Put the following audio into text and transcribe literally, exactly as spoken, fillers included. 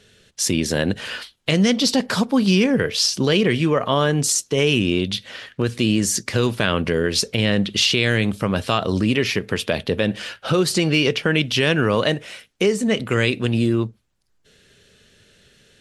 season. And then just a couple years later, you were on stage with these co-founders and sharing from a thought leadership perspective and hosting the Attorney General. And isn't it great when you